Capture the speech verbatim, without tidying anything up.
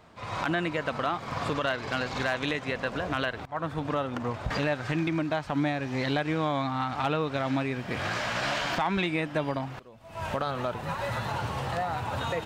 அண்ணனுக்கு ஏற்ற படம் சூப்பராக இருக்குது. நல்ல வில்லேஜுக்கு ஏற்றப்பில் நல்லா இருக்குது. படம் சூப்பராக இருக்குது ப்ரோ. எல்லோரும் சென்டிமெண்ட்டாக செம்மையாக இருக்குது. எல்லாரையும் அளவுக்கிற மாதிரி இருக்குது. ஃபேமிலிக்கு ஏற்ற படம் ப்ரோ. படம் நல்லாயிருக்கு.